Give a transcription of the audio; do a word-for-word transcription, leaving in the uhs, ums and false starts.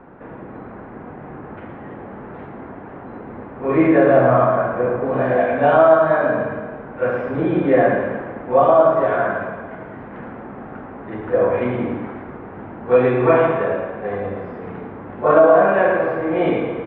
أريد لها أن تكون إعلانا رسميا واسعا للتوحيد وللوحدة بين المسلمين. ولو أن المسلمين